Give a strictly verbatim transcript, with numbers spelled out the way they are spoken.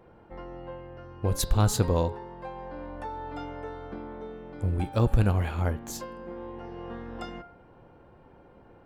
what's possible when we open our hearts